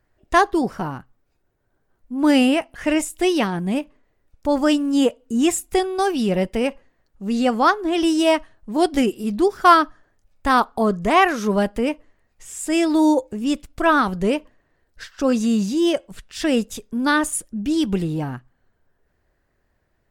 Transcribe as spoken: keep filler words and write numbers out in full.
та духа. Ми, християни, повинні істинно вірити в Євангеліє води і духа та одержувати силу від правди, що її вчить нас Біблія.